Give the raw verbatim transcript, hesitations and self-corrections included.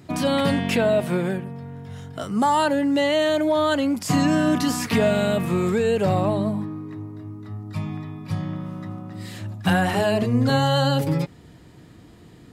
Uncovered, a modern man wanting to discover it all. I had enough